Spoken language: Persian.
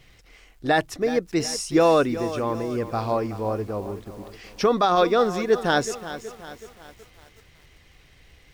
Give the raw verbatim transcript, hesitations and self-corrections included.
لطمه بسیاری به جامعه بهایی وارد آورده بود، چون بهایان زیر تاثیر